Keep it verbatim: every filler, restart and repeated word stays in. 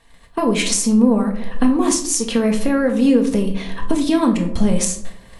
I wish to see more. I must secure a fairer view of the of yonder place.